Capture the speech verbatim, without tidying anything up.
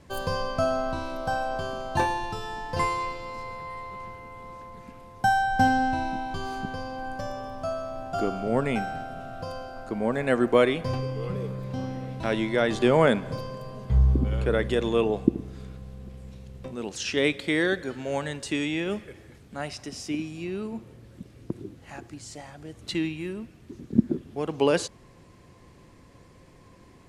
Good morning. Good morning, everybody. Good morning. How you guys doing? Could I get a little, a little shake here? Good morning to you. Nice to see you. Happy Sabbath to you. What a blessing.